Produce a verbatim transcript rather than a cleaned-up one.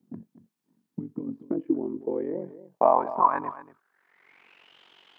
We've got a special one for you. Well, it's not anything.